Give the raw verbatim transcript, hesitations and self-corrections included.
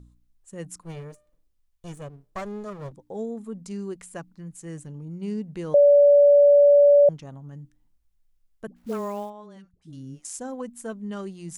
said Squeers, is a bundle of overdue acceptances and renewed bills, gentlemen. But they're all M Ps, so it's of no use